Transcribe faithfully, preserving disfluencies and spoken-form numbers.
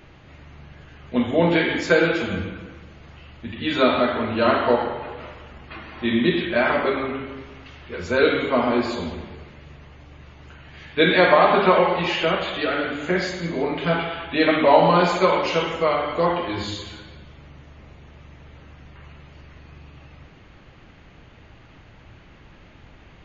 und wohnte in Zelten mit Isaak und Jakob, den Miterben derselben Verheißung. Denn er wartete auf die Stadt, die einen festen Grund hat, deren Baumeister und Schöpfer Gott ist.